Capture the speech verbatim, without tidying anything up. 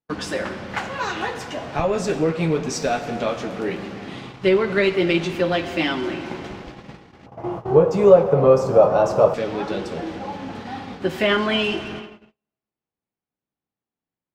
works there. Come on, let's go. How was it working with the staff and Doctor Greek? They were great. They made you feel like family. What do you like the most about Ascot Family Dental? The family